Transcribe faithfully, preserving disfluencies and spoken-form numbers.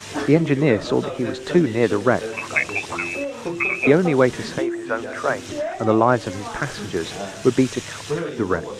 The engineer saw that he was too near the wreck. The only way to save his own train and the lives of his passengers would be to cut through the wreck.